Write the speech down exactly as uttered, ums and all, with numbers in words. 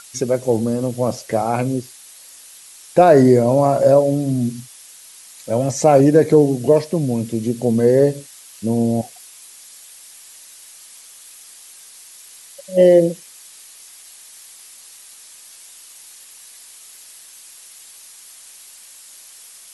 você vai comendo com as carnes. Tá aí, é uma, é um, é uma saída que eu gosto muito de comer. No, é,